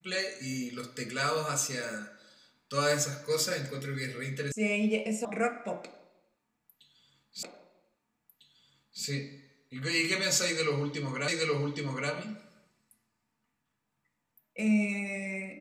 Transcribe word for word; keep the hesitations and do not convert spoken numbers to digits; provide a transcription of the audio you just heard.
y los teclados hacia todas esas cosas, encuentro que es re interesante. Sí, eso rock pop. Sí. ¿Y qué pensáis de los últimos Grammy? ¿De los últimos Grammy? Eh,